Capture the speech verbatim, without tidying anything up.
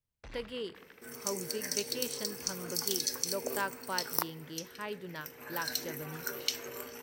ꯇꯒꯤ ꯍꯧꯖꯤꯛ ꯚꯦꯀꯦꯁꯟ ꯐꯪꯕꯒꯤ ꯂꯣꯛꯇꯥꯛ ꯄꯥꯠ ꯌꯦꯡꯒꯦ ꯍꯥꯏꯗꯨꯅ ꯂꯥꯛꯆꯕꯅꯤ꯫